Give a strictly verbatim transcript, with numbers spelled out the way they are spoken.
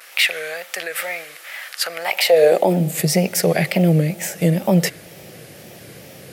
lecturer delivering some lecture on physics or economics, you know, on